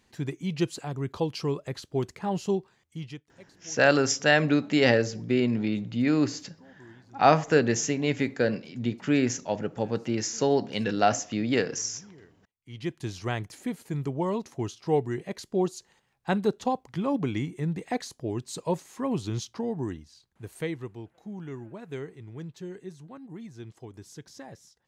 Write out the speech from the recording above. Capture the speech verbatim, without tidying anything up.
To the Egypt's Agricultural Export Council, Egypt seller stamp duty has been reduced after the significant decrease of the properties sold in the last few years. Egypt is ranked fifth in the world for strawberry exports and the top globally in the exports of frozen strawberries. The favorable cooler weather in winter is one reason for this success.